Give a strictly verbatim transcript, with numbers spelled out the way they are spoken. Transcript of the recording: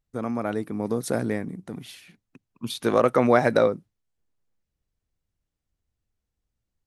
تنمر عليك، الموضوع سهل يعني، انت مش مش تبقى رقم واحد أوي.